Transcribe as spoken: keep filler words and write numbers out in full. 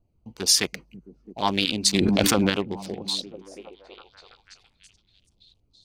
the Sikh army into a formidable force.